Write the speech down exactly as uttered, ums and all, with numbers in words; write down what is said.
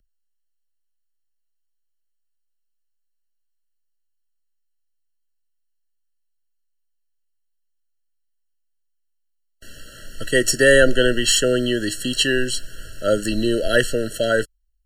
Okay, today I'm going to be showing you the features of the new iPhone five